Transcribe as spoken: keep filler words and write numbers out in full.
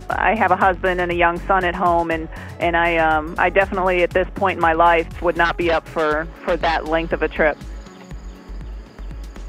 I have a husband and a young son at home, and, and I, um, I definitely at this point in my life would not be up for, for that length of a trip.